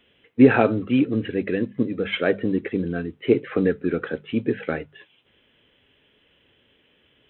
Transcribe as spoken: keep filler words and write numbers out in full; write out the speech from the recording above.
Wir haben die unsere Grenzen überschreitende Kriminalität von der Bürokratie befreit.